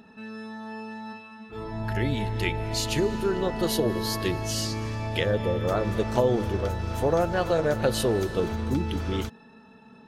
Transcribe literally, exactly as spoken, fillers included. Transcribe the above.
Greetings, children of the solstice. Gather round the cauldron for another episode of Good Wit.